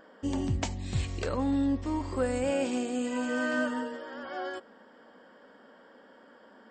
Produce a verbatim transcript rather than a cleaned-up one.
永不会。